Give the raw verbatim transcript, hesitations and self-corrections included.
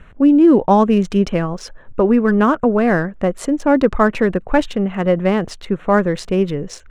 We knew all these details, but we were not aware that since our departure the question had advanced to farther stages.